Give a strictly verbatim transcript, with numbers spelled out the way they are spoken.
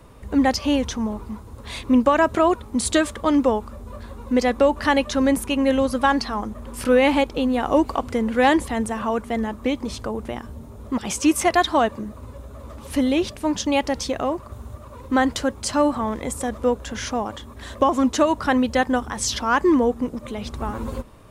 om dat heel te maken. Mijn butterbrot, een stift en een boek. Met dat boek kan ik tenminste gegen de lose Wand hauen. Früher hätt ihn ja ook op den Röhrenfernseher haut, wenn dat Bild nicht gut wär. Meistens hätt dat holpen. Vielleicht funktioniert dat hier auch. Man tot toe hauen ist dat Book zu short. Boven toe kann mir dat noch als Schaden moken utlecht waren.